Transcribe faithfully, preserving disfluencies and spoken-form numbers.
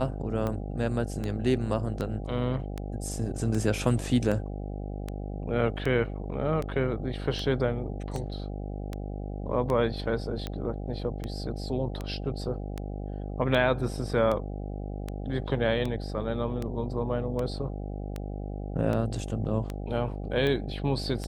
oder mehrmals in ihrem Leben machen, dann mhm. sind es ja schon viele. Ja, okay. Ja, okay. Ich verstehe deinen Punkt. Aber ich weiß ehrlich gesagt nicht, ob ich es jetzt so unterstütze. Aber naja, das ist ja... Wir können ja eh nichts daran ändern mit unserer Meinung, weißt du? Ja, das stimmt auch. Ja, ey, ich muss jetzt